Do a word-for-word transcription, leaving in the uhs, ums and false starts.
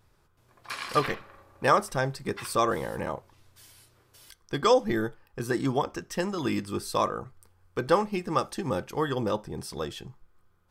Okay, now it's time to get the soldering iron out. The goal here is that you want to tin the leads with solder, but don't heat them up too much or you'll melt the insulation.